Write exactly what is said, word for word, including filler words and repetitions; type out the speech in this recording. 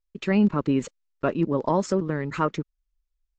train puppies, but you will also learn how to